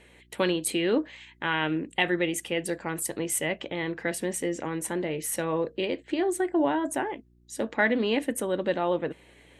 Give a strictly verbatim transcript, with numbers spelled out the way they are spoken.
twenty-two. Um, everybody's kids are constantly sick, and Christmas is on Sunday. So it feels like a wild time. So pardon me if it's a little bit all over the